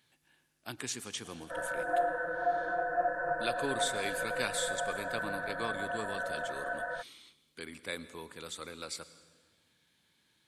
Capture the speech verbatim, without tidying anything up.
anche se faceva molto freddo. La corsa e il fracasso spaventavano Gregorio due volte al giorno. Per il tempo che la sorella sapeva